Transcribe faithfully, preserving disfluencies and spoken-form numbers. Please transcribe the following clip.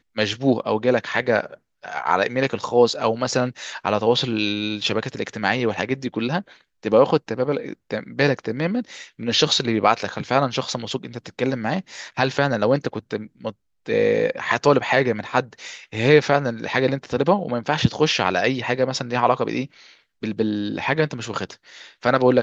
مشبوه او جالك حاجه على ايميلك الخاص، او مثلا على تواصل الشبكات الاجتماعيه والحاجات دي كلها، تبقى واخد تبابل- تم- بالك تماما من الشخص اللي بيبعت لك، هل فعلا شخص موثوق انت بتتكلم معاه؟ هل فعلا لو انت كنت مت... آه، هطالب حاجه من حد، هي فعلا الحاجه اللي انت طالبها؟ وما ينفعش تخش على اي حاجه مثلا ليها علاقه بايه، بال... بالحاجه انت مش واخدها. فانا بقول